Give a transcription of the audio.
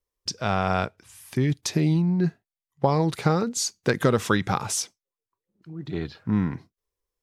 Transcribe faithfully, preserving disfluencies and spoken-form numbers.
uh, thirteen wild cards that got a free pass. We did. Mm.